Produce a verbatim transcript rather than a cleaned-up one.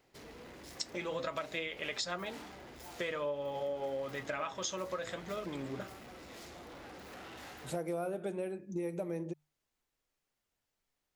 y luego otra parte el examen, pero de trabajo solo, por ejemplo, ninguna. O sea que va a depender directamente